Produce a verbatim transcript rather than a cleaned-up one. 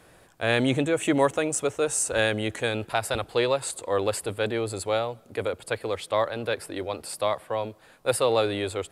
Um, you can do a few more things with this. Um, you can pass in a playlist or a list of videos as well, give it a particular start index that you want to start from. This will allow the users